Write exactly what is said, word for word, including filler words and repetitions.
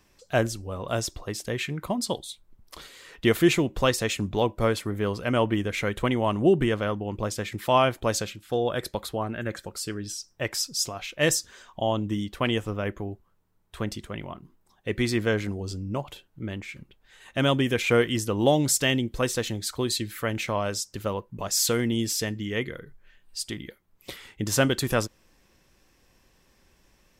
as well as PlayStation consoles. The official PlayStation blog post reveals M L B The Show twenty-one will be available on PlayStation five, PlayStation four, Xbox One, and Xbox Series X slash S on the twentieth of April twenty twenty-one. A P C version was not mentioned. M L B The Show is the long-standing PlayStation exclusive franchise developed by Sony's San Diego studio. In December two thousand